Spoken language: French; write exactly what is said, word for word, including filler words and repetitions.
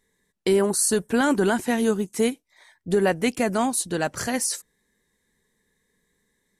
Et on se plaint de l'infériorité, de la décadence de la presse.